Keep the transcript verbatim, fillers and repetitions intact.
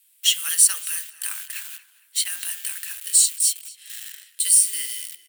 喜欢上班打卡、下班打卡的事情，就是